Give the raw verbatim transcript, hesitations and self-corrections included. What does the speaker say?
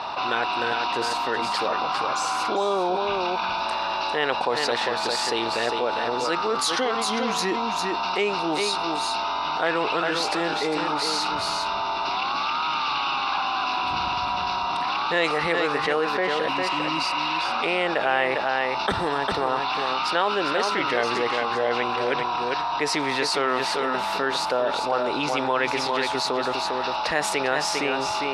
not not just for each level. Whoa. Whoa. And of course, and I should just save that, but I was like, let's try to use it. Angles. Angles. I don't understand angles. Then I got hit with a jellyfish, and I knocked him out. So now the mystery driver is actually driving good. I guess he was just sort of in the first uh, one, the easy mode. I guess he just was sort of testing us, seeing.